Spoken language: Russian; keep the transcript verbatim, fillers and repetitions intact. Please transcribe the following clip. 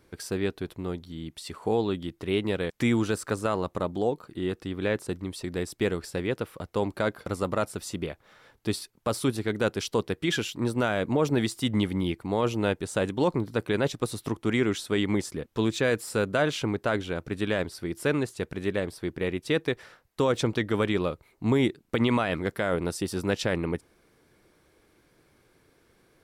Как советуют многие психологи, тренеры. Ты уже сказала про блог, и это является одним всегда из первых советов о том, как разобраться в себе. То есть, по сути, когда ты что-то пишешь, не знаю, можно вести дневник, можно писать блог, но ты так или иначе просто структурируешь свои мысли. Получается, дальше мы также определяем свои ценности, определяем свои приоритеты. То, о чем ты говорила, мы понимаем, какая у нас есть изначально мотивация.